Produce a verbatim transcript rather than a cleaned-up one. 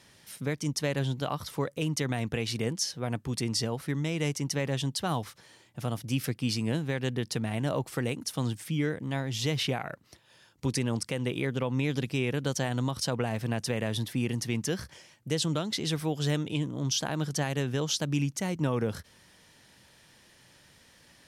Werd in tweeduizend acht voor één termijn president, waarna Poetin zelf weer meedeed in tweeduizend twaalf. En vanaf die verkiezingen werden de termijnen ook verlengd van vier naar zes jaar. Poetin ontkende eerder al meerdere keren dat hij aan de macht zou blijven na tweeduizend vierentwintig. Desondanks is er volgens hem in onstuimige tijden wel stabiliteit nodig.